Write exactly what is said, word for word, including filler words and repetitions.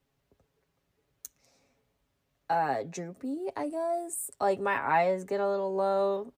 uh, droopy, I guess. Like, my eyes get a little low.